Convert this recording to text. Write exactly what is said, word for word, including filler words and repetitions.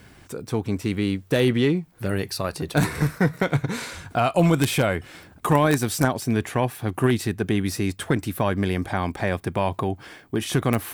Talking T V debut. Very excited. uh, on with the show. Cries of snouts in the trough have greeted the B B C's twenty-five million pounds payoff debacle, which took on a